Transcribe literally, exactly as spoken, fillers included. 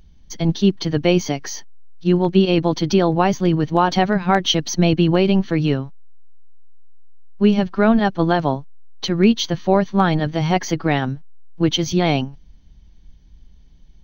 and keep to the basics, you will be able to deal wisely with whatever hardships may be waiting for you. We have grown up a level, to reach the fourth line of the hexagram, which is Yang.